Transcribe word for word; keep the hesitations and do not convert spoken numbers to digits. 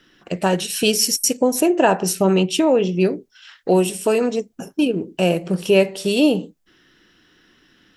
É, tá difícil se concentrar, principalmente hoje, viu? Hoje foi um desafio. É, porque aqui.